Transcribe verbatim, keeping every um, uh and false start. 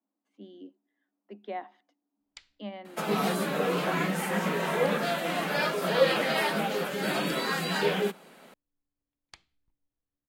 see the gift in